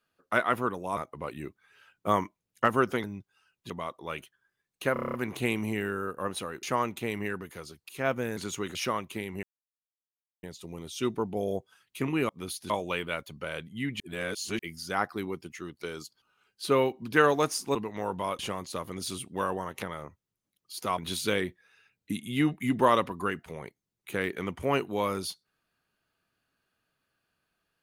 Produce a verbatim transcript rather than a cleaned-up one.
I, I've heard a lot about you. Um, I've heard things about like Kevin came here, or I'm sorry, Sean came here because of Kevin. This week, Sean came here chance to win a Super Bowl. Can we all, this, all lay that to bed? You that's exactly what the truth is. So, Daryl, let's a little bit more about Sean stuff, and this is where I want to kind of stop and just say, you you brought up a great point, okay? And the point was,